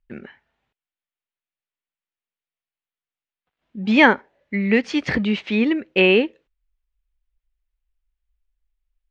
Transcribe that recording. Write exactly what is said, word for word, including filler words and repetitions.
Bien, le titre du film est